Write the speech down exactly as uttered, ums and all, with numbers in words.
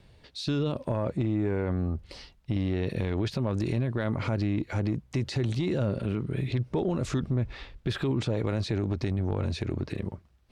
sider, og i, øh, i uh, Wisdom of the Enneagram har de, har de detaljeret, altså hele bogen er fyldt med beskrivelser af, hvordan ser det ud på det niveau, hvordan ser det ud på det niveau.